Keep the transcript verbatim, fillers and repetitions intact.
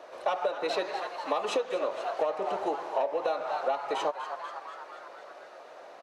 আপনার দেশের মানুষের জন্য কতটুকু অবদান রাখতে সক্ষম।